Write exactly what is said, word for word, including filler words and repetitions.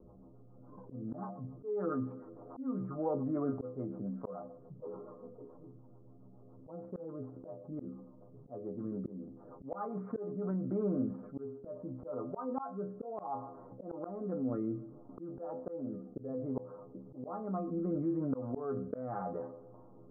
And that bears huge worldview implications for us. Why should I respect you as a human being? Why should human beings respect each other? Why not just go off and randomly do bad things to bad people? Why am I even using the word bad?